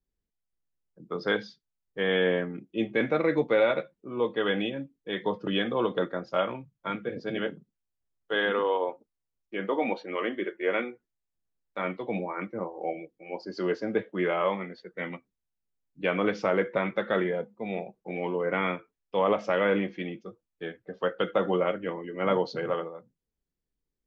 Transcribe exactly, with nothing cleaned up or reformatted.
Entonces, eh, intentan recuperar lo que venían eh, construyendo o lo que alcanzaron antes de ese nivel, pero siento como si no lo invirtieran tanto como antes o, o como si se hubiesen descuidado en ese tema. Ya no le sale tanta calidad como, como lo era toda la saga del infinito, que, que fue espectacular, yo, yo me la gocé, la verdad.